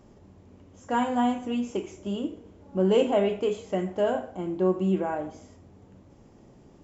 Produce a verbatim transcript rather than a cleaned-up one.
Skyline three sixty Malay Heritage Centre and Dobbie Rise